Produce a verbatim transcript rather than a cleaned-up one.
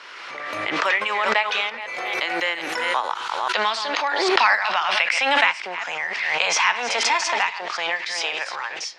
and put a new one back in, and then voila. The most important part about fixing a vacuum cleaner is having to test the vacuum cleaner to see if it runs.